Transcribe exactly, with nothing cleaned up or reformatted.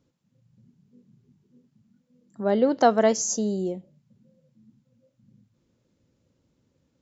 валюта в россии